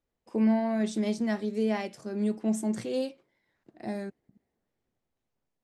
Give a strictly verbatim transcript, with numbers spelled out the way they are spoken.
Comment, euh, j'imagine, arriver à être mieux concentré. Euh,